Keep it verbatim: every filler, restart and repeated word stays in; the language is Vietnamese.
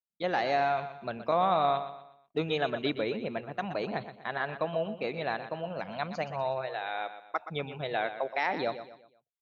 Với lại ờ, mình có ờ, đương nhiên là mình đi biển thì mình phải tắm biển rồi. Anh anh có muốn kiểu như là anh có muốn lặn ngắm san hô hay là bắt nhum hay là câu cá gì không?